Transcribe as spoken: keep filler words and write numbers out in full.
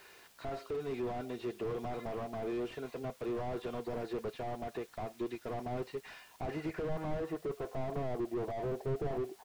ખાસ કરીને યુવાનને જે ઢોરમાર મારવામાં આવી રહ્યો છે અને તેમના પરિવારજનો દ્વારા જે બચાવવા માટે કાગદોરી કરવામાં આવે છે, આજે જે કરવામાં આવે છે તે પ્રકારનો આ વિડીયો વાયરલ થયો હતો।